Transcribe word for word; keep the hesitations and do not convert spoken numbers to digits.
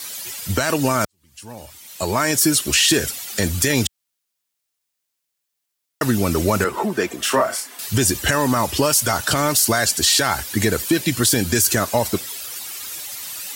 Battle lines will be drawn, alliances will shift, and danger everyone to wonder who they can trust. Visit ParamountPlus.com slash The Shot to get a fifty percent discount off the...